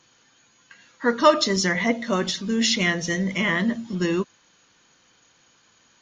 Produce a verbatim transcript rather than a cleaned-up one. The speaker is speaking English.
Her coaches are head coach Lou Shanzan and Lou